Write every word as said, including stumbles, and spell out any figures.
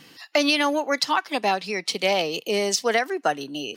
And you know, what we're talking about here today is what everybody needs.